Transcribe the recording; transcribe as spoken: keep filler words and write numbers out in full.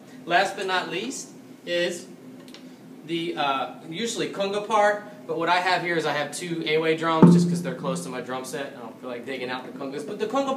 Last but not least is the uh, usually conga part, but what I have here is I have two A-way drums just because they're close to my drum set. I don't feel like digging out the congas, but the conga